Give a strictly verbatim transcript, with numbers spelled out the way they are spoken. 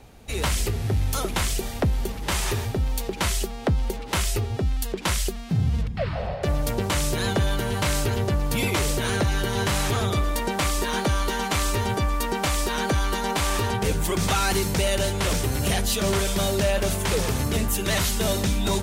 Everybody better know, catch her in my letter flow. International